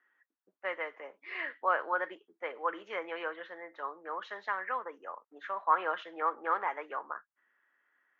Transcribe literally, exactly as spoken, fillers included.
对对对，我我的理对，我理解的牛油就是那种牛身上肉的油，你说黄油是牛牛奶的油吗？